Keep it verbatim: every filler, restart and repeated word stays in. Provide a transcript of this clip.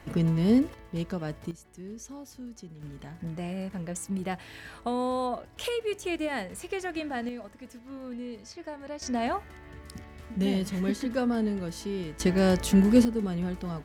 있는 메이크업 아티스트 서수진입니다. 네, 반갑습니다. 어, K-뷰티에 대한 세계적인 반응 어떻게 두 분은 실감을 하시나요? 네, 네. 정말 실감하는 것이 제가 중국에서도 많이 활동하고